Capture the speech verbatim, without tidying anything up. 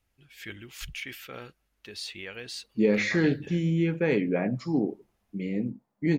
für Luftschiffer des Heeres 也是第一位原住民运